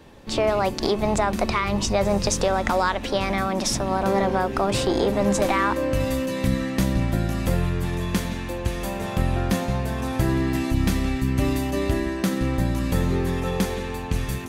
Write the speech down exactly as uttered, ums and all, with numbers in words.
She like evens out the time. She doesn't just do like a lot of piano and just a little bit of vocal. She evens it out.